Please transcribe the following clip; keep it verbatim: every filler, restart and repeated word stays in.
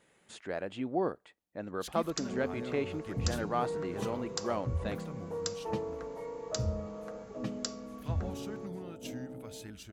Strategy worked, and the Republicans' reputation for generosity has only grown thanks to